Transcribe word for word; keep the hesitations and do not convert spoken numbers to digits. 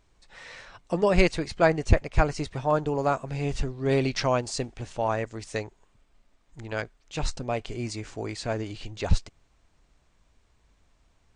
I'm not here to explain the technicalities behind all of that. I'm here to really try and simplify everything, you know, just to make it easier for you so that you can just